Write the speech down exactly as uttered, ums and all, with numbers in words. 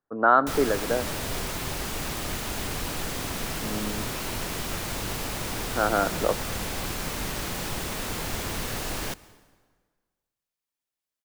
नाम से ही लग रहा है। हुँ। हाँ, हाँ, लॉक।